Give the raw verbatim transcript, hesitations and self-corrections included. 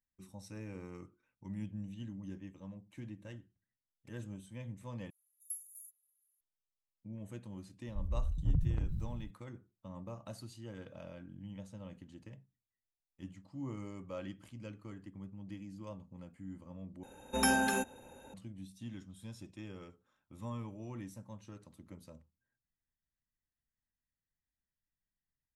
français euh, au milieu d'une ville où il y avait vraiment que des Thaïs. Et là, je me souviens qu'une fois, on est allé où en fait, on- c'était un bar qui était dans l'école, enfin, un bar associé à, à l'université dans laquelle j'étais. Et du coup, euh, bah, les prix de l'alcool étaient complètement dérisoires, donc on a pu vraiment boire un truc du style. Je me souviens, c'était euh, vingt euros les cinquante shots, un truc comme ça.